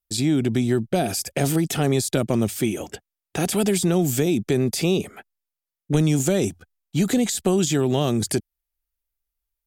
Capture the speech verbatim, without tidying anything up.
you to be your best every time you step on the field. That's why there's no vape in team. When you vape, you can expose your lungs to